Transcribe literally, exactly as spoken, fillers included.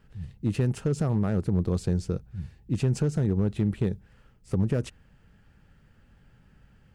以前车上哪有这么多 sensor？ 以前车上有没有晶片？什么叫